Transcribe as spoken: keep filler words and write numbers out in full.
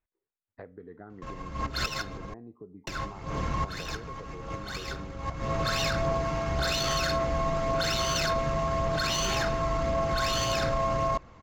Ebbe legami di amicizia con Domenico di Guzmán, fondatore dell'Ordine dei Dominicani.